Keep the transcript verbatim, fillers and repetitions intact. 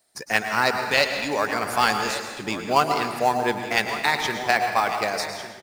And I bet you are going to find this to be one informative and action-packed podcast